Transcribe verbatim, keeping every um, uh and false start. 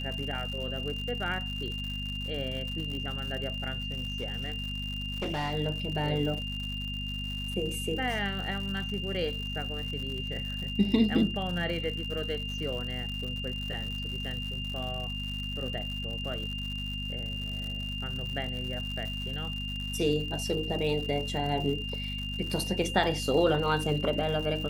capitato da queste parti e quindi siamo andati a pranzo insieme. Che bello, che bello. Sì, sì. Beh, è una sicurezza, come si dice, è un po' una rete di protezione, ecco, in quel senso, ti senti un po' protetto, poi eh, fanno bene gli affetti, no? Sì, assolutamente, cioè, piuttosto che stare solo, no? È sempre bello avere